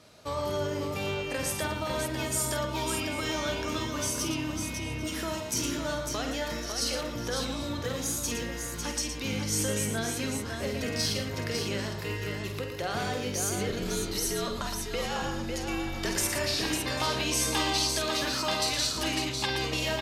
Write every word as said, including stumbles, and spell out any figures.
Расставание с тобой было глупостью, не хватило понять в чем-то мудрости. А теперь сознаю это четко я, и пытаюсь вернуть все опять. Так скажи, объясни, что же хочешь ты.